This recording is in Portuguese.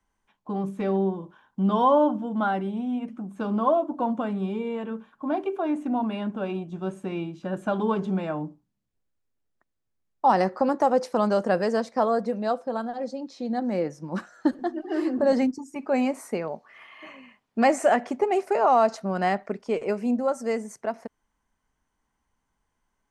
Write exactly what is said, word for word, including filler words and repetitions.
com o seu novo marido, seu novo companheiro. Como é que foi esse momento aí de vocês, essa lua de mel? Olha, como eu estava te falando da outra vez, eu acho que a lua de mel foi lá na Argentina mesmo, quando a gente se conheceu. Mas aqui também foi ótimo, né? Porque eu vim duas vezes para